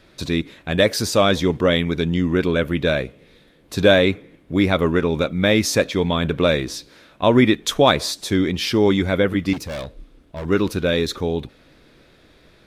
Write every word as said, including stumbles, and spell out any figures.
and exercise your brain with a new riddle every day. Today, we have a riddle that may set your mind ablaze. I'll read it twice to ensure you have every detail. Our riddle today is called